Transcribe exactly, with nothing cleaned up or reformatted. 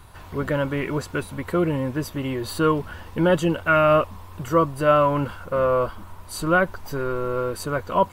we're gonna be we're supposed to be coding in this video. So imagine a drop down uh, select uh, select op